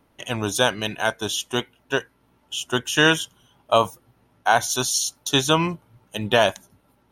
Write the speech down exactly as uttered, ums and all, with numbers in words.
and resentment at the strictures of asceticism and death.